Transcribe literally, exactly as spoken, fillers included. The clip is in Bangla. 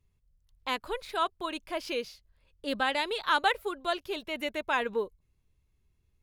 এখন সব পরীক্ষা শেষ। এবার আমি আবার ফুটবল খেলতে যেতে পারব।